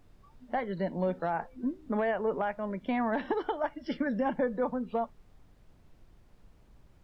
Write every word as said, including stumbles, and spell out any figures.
That just didn't look right. The way it looked like on the camera, it looked like she was down there doing something.